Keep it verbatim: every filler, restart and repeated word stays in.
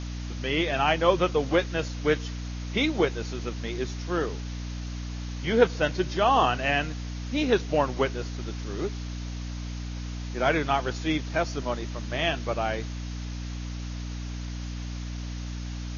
of me, and I know that the witness which he witnesses of me is true. You have sent to John, and he has borne witness to the truth. Yet I do not receive testimony from man, but I